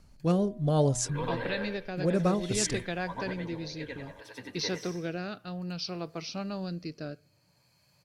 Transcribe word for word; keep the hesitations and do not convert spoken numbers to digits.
Well, Mollison, El premi de cada what about the categoria té stick? caràcter indivisible i s'atorgarà a una sola persona o entitat.